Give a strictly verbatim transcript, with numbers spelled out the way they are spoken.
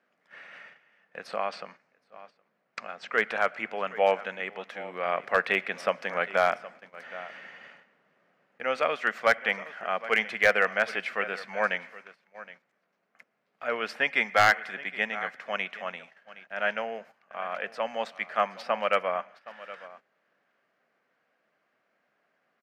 It's awesome. It's awesome. Uh, it's great to have people involved and able to uh, partake in something like that. You know, as I was reflecting, uh, putting together a message for this morning, I was thinking back to the beginning of twenty twenty, and I know uh, it's almost become somewhat of a